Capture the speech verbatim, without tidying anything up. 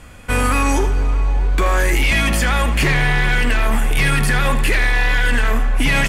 But you don't care, no, you don't care, no, you